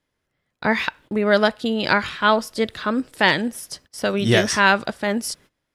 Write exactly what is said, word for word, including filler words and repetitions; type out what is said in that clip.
Our we were lucky. Our house did come fenced, so we yes. do have a fenced